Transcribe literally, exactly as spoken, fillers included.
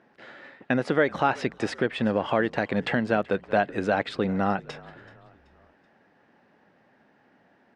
And that's a very classic description of a heart attack, and it turns out that that is actually not